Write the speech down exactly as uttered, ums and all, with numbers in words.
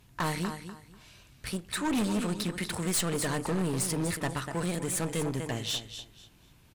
Harry prit tous les livres qu'il put trouver sur les dragons et ils se mirent à parcourir des centaines de pages.